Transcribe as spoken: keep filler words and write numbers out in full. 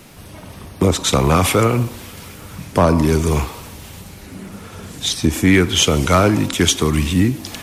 Μας ξανάφεραν πάλι εδώ στη θεία του Σαγκάλη και στο Οργή